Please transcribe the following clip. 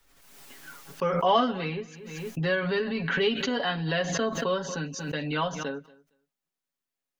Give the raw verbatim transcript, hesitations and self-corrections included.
For always there will be greater and lesser persons than yourself.